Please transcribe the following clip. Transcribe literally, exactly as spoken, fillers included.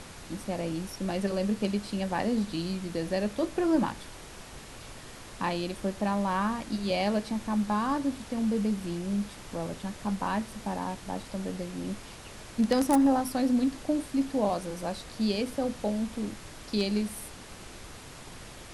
Não sei se era isso, mas eu lembro que ele tinha várias dívidas, era todo problemático. Aí ele foi pra lá e ela tinha acabado de ter um bebezinho, tipo, ela tinha acabado de separar, acabado de ter um bebezinho. Então são relações muito conflituosas. Acho que esse é o ponto que eles